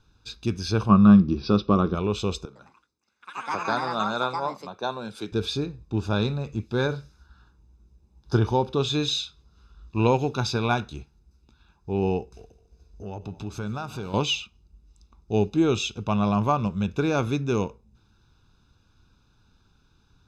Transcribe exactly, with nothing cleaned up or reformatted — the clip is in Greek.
και τις έχω ανάγκη. Σας παρακαλώ, σώστε με. Θα κάνω έναν έρανο να κάνω εμφύτευση που θα είναι υπέρ τριχόπτωσης λόγω Κασελάκη. Ο, ο από πουθενά Θεός, ο οποίος, επαναλαμβάνω, με τρία βίντεο